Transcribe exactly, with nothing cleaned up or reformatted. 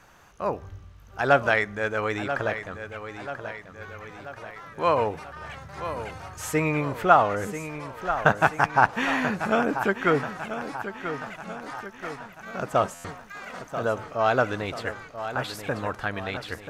Oh, I love that the, the way that you collect them. The way that you collect them. Whoa, whoa! Singing flowers. Singing flowers. Singing flowers. Oh, that's so good. Oh, that's so good. Oh, that's so good. That's awesome. That's awesome. I love. Oh, I love the nature. Oh, I, love I should the spend nature. more time in nature.